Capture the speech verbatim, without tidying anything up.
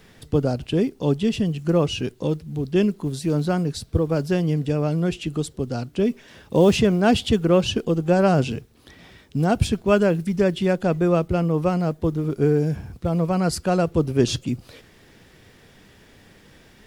gospodarczej o dziesięć groszy od budynków związanych z prowadzeniem działalności gospodarczej, o osiemnaście groszy od garaży. Na przykładach widać, jaka była planowana, pod, planowana skala podwyżki.